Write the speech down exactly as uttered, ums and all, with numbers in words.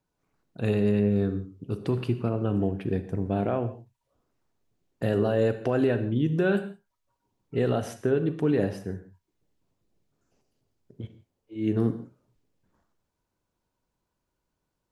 É, eu tô aqui com ela na mão, tiver que tá no varal. Ela é poliamida, elastano e poliéster. E, e não.